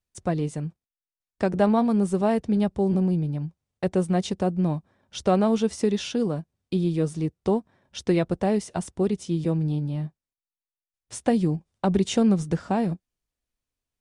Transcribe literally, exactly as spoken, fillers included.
полезен. Когда мама называет меня полным именем, это значит одно, что она уже все решила, и ее злит то, что я пытаюсь оспорить ее мнение. Встаю, обреченно вздыхаю.